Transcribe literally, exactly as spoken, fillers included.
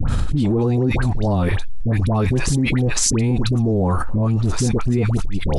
He willingly complied, and by this meekness gained the more on the sympathy of the people.